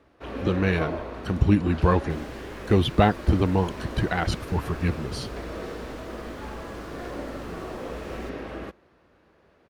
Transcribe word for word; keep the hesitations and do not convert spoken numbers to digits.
The man, completely broken, goes back to the monk to ask for forgiveness.